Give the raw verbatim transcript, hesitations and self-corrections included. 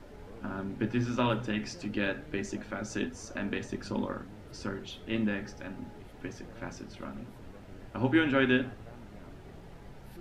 Um, but this is all it takes to get basic facets and basic Solr search indexed and basic facets running. I hope you enjoyed it.